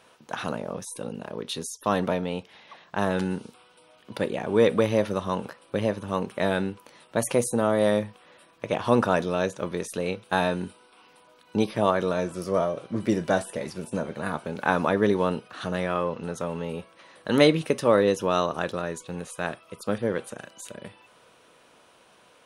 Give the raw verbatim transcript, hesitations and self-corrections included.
Hanayo is still in there, which is fine by me. Um, but yeah, we're, we're here for the honk. We're here for the honk. Um, best case scenario, I get Honk idolized, obviously. Um, Nico idolized as well would be the best case, but it's never going to happen. Um, I really want Hanayo, Nozomi, and maybe Katori as well idolized in this set. It's my favourite set, so...